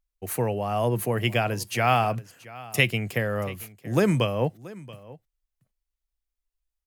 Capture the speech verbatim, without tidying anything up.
for a while before he got his job taking care of Limbo.